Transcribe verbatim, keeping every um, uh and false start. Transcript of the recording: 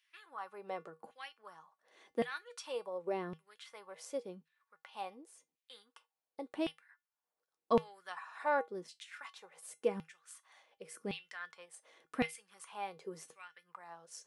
Now I remember quite well that on the table round which they were sitting were pens, ink, and paper. "Oh, the heartless, treacherous scoundrels!" exclaimed Dantès, pressing his hand to his throbbing brows.